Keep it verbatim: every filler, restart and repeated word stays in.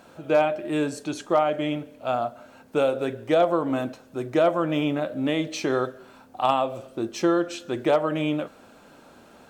that is describing uh, the, the government, the governing nature of the church, the governing